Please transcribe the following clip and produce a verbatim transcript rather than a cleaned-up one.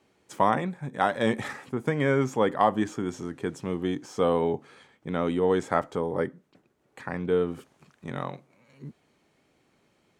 it's fine. I, I, the thing is, like, obviously this is a kid's movie, so, you know, you always have to, like, kind of, you know,